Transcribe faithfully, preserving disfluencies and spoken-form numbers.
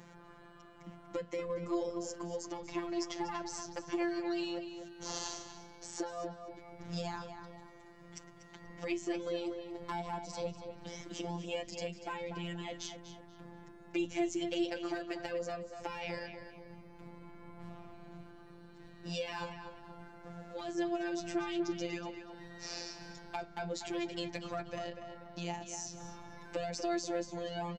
But they were ghouls. Ghouls don't count as traps, apparently. So, yeah. Recently, I had to take, well, he had to take fire damage because he ate a carpet that was on fire. Yeah, wasn't what I was trying to do. I, I was trying to eat the carpet, yes, but our sorceress lit on